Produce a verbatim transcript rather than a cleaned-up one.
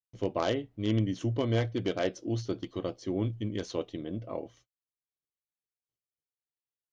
vorbei nehmen die Supermärkte bereits Osterdekoration in ihr Sortiment auf.